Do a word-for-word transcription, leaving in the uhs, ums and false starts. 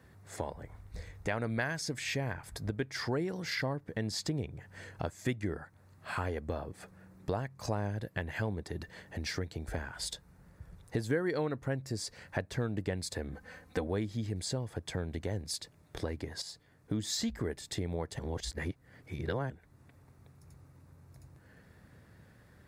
Falling down a massive shaft, the betrayal sharp and stinging, a figure high above, black-clad and helmeted and shrinking fast. His very own apprentice had turned against him, the way he himself had turned against Plagueis, whose secret to immortality he had learned.